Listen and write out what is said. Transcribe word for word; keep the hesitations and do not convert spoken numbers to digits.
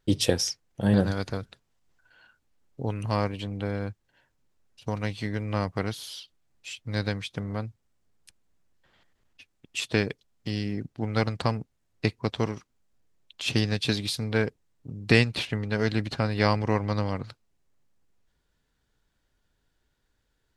İçeceğiz. Yani Aynen. evet evet. Onun haricinde sonraki gün ne yaparız? İşte ne demiştim ben? İşte e, bunların tam ekvator şeyine çizgisinde Daintree mi ne öyle bir tane yağmur ormanı vardı.